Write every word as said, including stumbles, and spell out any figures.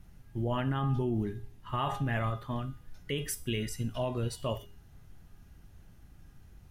Warrnambool Half Marathon takes place in August of